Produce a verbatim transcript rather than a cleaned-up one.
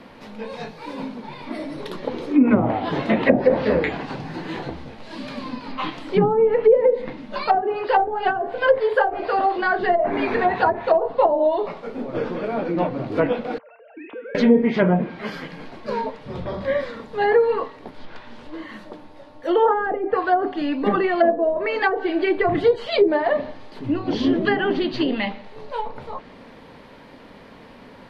No. Jo, je, vieš, Pavlínka moja, smrti sa mi to rovná, že my sme takto spolu. No, tak či my píšeme? Veru, lohári to veľký boli, lebo my našim deťom žičíme. No už veru žičíme. No, no.